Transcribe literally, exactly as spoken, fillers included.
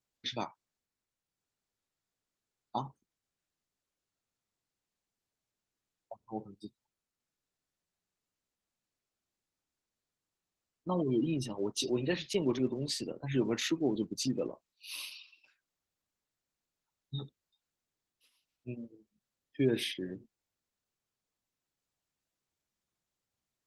是吧？啊，我可能记，那我有印象，我记我应该是见过这个东西的，但是有没有吃过我就不记得了。嗯，确实，